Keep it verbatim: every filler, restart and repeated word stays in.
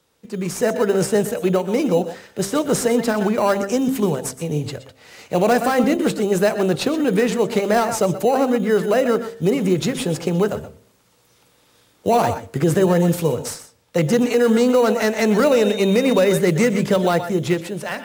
to be separate in the sense that we don't mingle, but still at the same time we are an influence in Egypt. And what I find interesting is that when the children of Israel came out some four hundred years later, many of the Egyptians came with them. Why? Because they were an influence. They didn't intermingle, and, and, and really in, in many ways they did become like the Egyptians.